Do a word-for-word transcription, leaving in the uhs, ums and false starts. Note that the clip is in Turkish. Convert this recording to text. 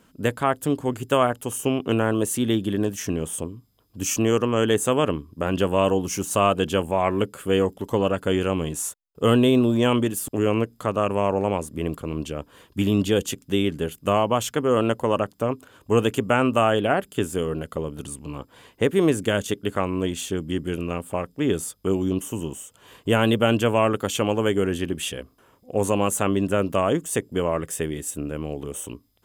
Descartes'in Cogito ergo sum önermesiyle ilgili ne düşünüyorsun? Düşünüyorum, öyleyse varım. Bence varoluşu sadece varlık ve yokluk olarak ayıramayız. Örneğin uyuyan birisi uyanık kadar var olamaz benim kanımca. Bilinci açık değildir. Daha başka bir örnek olarak da buradaki ben dahil herkese örnek alabiliriz buna. Hepimiz gerçeklik anlayışı birbirinden farklıyız ve uyumsuzuz. Yani bence varlık aşamalı ve göreceli bir şey. O zaman sen bizden daha yüksek bir varlık seviyesinde mi oluyorsun?